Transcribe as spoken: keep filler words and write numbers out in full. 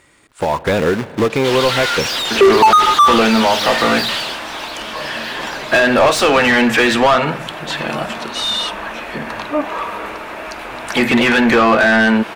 Falk entered, looking a little hectic. To learn them all properly. And also when you're in phase one, let's see, I left this back here. You can even go and